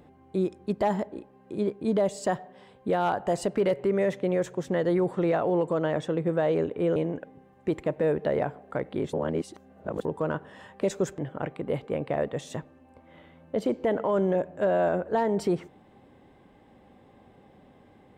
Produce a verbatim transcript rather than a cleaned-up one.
itä, idässä. Ja tässä pidettiin myöskin joskus näitä juhlia ulkona, jos oli hyvä ilin, pitkä pöytä ja kaikki istuvat ulkona keskusarkkitehtien käytössä. Ja sitten on ö, länsi.